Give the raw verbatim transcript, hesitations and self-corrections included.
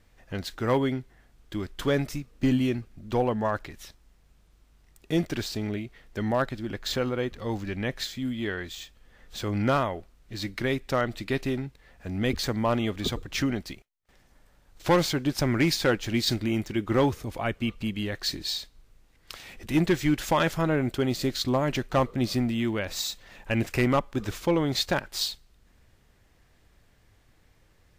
and it's growing to a twenty billion dollar market. Interestingly, the market will accelerate over the next few years, so now is a great time to get in and make some money of this opportunity. Forrester did some research recently into the growth of I P P B Xs. It interviewed five hundred twenty-six larger companies in the U S and it came up with the following stats.